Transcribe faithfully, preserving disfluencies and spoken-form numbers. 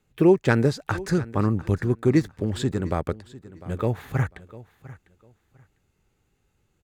تروو چندس اتھٕ پنُن بٹوٕ کٔڈِتھ پونسہٕ دِنہٕ باپت۔ مےٚ گوٚو پھرٹھ۔